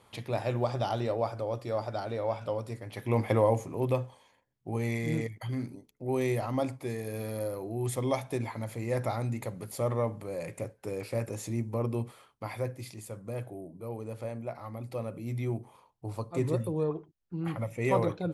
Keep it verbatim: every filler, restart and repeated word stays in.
شكلها حلو، واحده عاليه وواحده واطيه، واحده عاليه وواحده واطيه، كان شكلهم حلو قوي في الاوضه. و... مم. وعملت آه، وصلحت الحنفيات عندي، كانت بتسرب، آه، كانت فيها تسريب برضو، ما احتجتش لسباك والجو ده فاهم، لا عملته انا بايدي و... وفكيت أب- و... مم. الحنفيه. اتفضل كمل.